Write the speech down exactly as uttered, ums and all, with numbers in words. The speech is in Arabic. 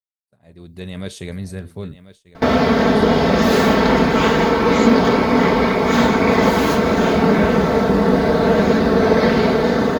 عادي والدنيا ماشيه جميل زي الفل.